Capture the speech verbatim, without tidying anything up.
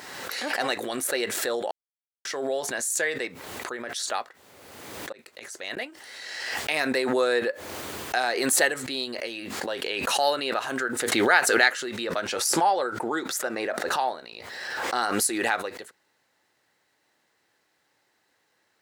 Okay. And, like, once they had filled all the actual roles necessary, they pretty much stopped, like, expanding. And they would, uh, instead of being a, like, a colony of one hundred fifty rats, it would actually be a bunch of smaller groups that made up the colony. Um, so you'd have, like, different